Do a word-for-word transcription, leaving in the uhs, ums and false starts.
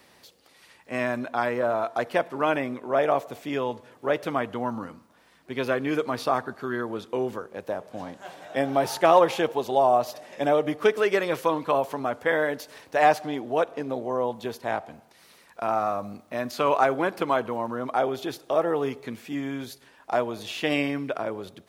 And I uh, I kept running right off the field, right to my dorm room, because I knew that my soccer career was over at that point, and my scholarship was lost, and I would be quickly getting a phone call from my parents to ask me what in the world just happened. Um, and so I went to my dorm room. I was just utterly confused. I was ashamed. I was depressed.